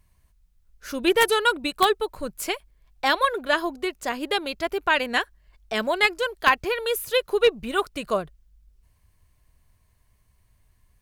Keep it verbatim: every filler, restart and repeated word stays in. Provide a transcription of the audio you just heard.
সুবিধাজনক বিকল্প খুঁজছে এমন গ্রাহকদের চাহিদা মেটাতে পারে না এমন একজন কাঠের মিস্ত্রি খুবই বিরক্তিকর।